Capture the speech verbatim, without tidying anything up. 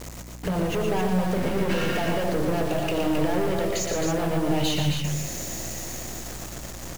Però la jove no tenia voluntat de tornar perquè la moral era extremadament baixa.